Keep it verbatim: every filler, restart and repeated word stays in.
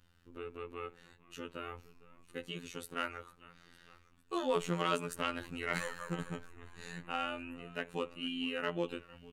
Б-б-б. Что-то... В каких еще странах? Ну, в общем, в разных странах мира. а, так вот, и работает